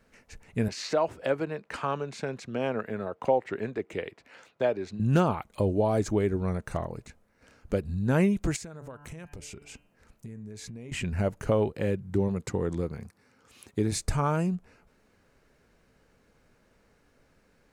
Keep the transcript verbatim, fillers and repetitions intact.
in a self-evident, common-sense manner in our culture indicates that is not a wise way to run a college. But ninety percent of our campuses in this nation have co-ed dormitory living. It is time